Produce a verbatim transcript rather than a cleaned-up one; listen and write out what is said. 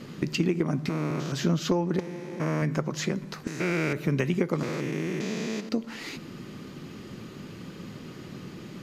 de Chile que mantiene una inflación sobre el noventa por ciento. La región de Arica con